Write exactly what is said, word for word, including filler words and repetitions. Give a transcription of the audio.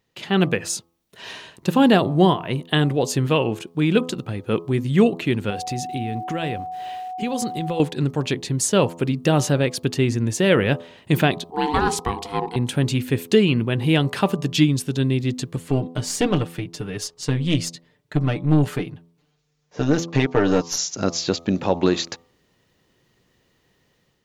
cannabis. To find out why and what's involved, we looked at the paper with York University's Ian Graham. He wasn't involved in the project himself, but he does have expertise in this area. In fact, we last spoke to him in twenty fifteen when he uncovered the genes that are needed to perform a similar feat to this, so yeast could make morphine. So this paper that's that's just been published